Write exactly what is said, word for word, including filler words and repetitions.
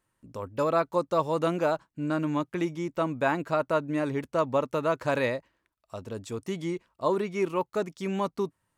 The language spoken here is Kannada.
ದೊಡ್ಡವರಾಕ್ಕೊತ ಹೋದಂಗ ನನ್ ಮಕ್ಳಿಗಿ ತಮ್ ಬ್ಯಾಂಕ್ ಖಾತಾದ್ ಮ್ಯಾಲ್ ಹಿಡ್ತ ಬರ್ತದ ಖರೇ, ಅದ್ರ ಜೊತಿಗಿ ಅವ್ರಿಗಿ ರೊಕ್ಕದ್ ಕಿಮ್ಮತ್ತೂ